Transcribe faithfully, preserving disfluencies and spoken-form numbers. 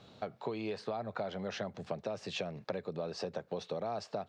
koji je stvarno, kažem, još jedan put fantastičan, preko dvadeset posto rasta.